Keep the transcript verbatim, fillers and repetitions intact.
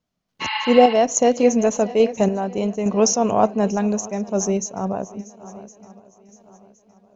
Viele Erwerbstätige sind deshalb Wegpendler, die in den größeren Orten entlang des Genfer Sees arbeiten.